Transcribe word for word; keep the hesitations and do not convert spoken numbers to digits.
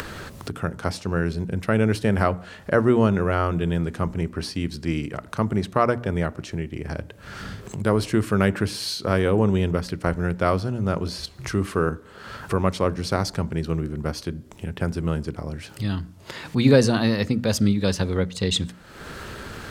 the current customers, and, and trying to understand how everyone around and in the company perceives the company's product and the opportunity ahead. That was true for Nitrous I O when we invested five hundred thousand dollars, and that was true for for much larger SaaS companies when we've invested, you know, tens of millions of dollars. Yeah. Well, you guys, I think, Bessemer, you guys have a reputation